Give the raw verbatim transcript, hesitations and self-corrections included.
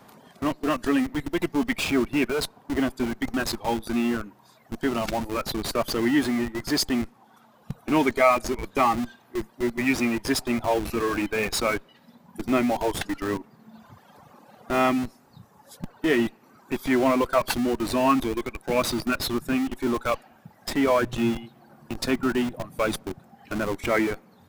We're not, we're not drilling, we, we could build a big shield here, but that's, we're going to have to do big massive holes in here, and, and people don't want all that sort of stuff. So we're using the existing, in all the guards that we've done, we're, we're using the existing holes that are already there, so there's no more holes to be drilled. Um, yeah, you, if you want to look up some more designs or look at the prices and that sort of thing, if you look up T I G Integrity on Facebook, and that'll show you